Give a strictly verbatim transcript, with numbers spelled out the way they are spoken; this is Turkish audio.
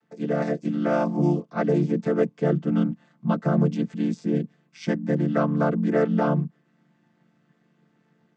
İlahe illahu aleyhi tevekkeltünün makamı cifrisi, şeddeli lamlar birer lam.